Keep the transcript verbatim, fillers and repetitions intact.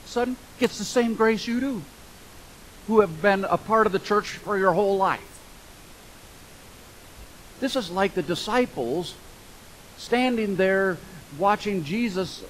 son gets the same grace you do, who have been a part of the church for your whole life. This is like the disciples standing there watching Jesus